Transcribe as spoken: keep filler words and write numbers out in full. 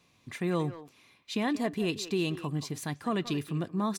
Montreal. She earned her PhD in cognitive psychology from McMaster